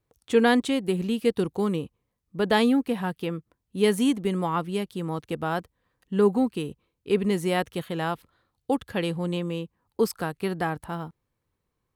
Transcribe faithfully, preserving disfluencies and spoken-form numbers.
چنانچہ دہلی کے ترکوں نے بدایوں کے حاکم یزید بن معاویہ کی موت کے بعد لوگوں کے ابن زیاد کے خلاف اٹھ کھڑے ہونے میں اس کا کردار تھا ۔